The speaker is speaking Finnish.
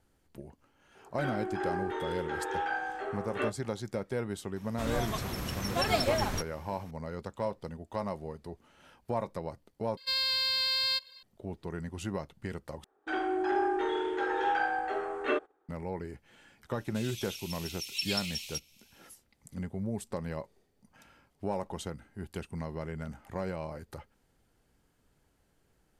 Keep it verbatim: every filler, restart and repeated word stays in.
loppuu. Aina etsitään uutta Elvistä. Mä tarkoitan sillä sitä, että Elvis oli, mä näen Elviksen toimittaja-hahmona, jota kautta niin kuin kanavoitu vartavat val- kulttuurin niin kuin syvät virtaukset. Ne oli. Kaikki ne yhteiskunnalliset jännitteet, niin kuin mustan ja valkoisen yhteiskunnan välinen raja-aita.